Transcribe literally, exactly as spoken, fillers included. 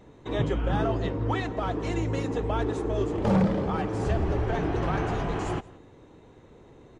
Edge of battle and win by any means at my disposal. I accept the fact that my team